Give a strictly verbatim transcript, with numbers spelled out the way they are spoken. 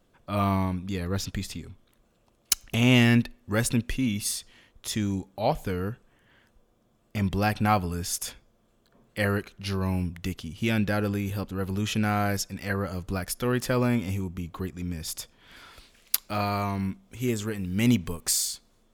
Um, yeah, rest in peace to you. And rest in peace to author and black novelist Eric Jerome Dickey. He undoubtedly helped revolutionize an era of black storytelling, and he will be greatly missed. Um, he has written many books